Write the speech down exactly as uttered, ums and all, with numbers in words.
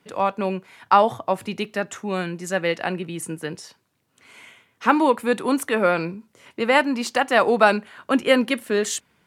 Ordnung auch auf die Diktaturen dieser Welt angewiesen sind. Hamburg wird uns gehören. Wir werden die Stadt erobern und ihren Gipfel